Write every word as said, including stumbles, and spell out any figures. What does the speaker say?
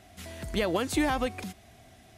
But yeah, once you have like